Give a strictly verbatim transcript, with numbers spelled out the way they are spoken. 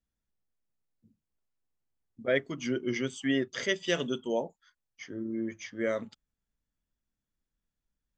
Bah écoute, je, je suis très fier de toi. Tu, tu es un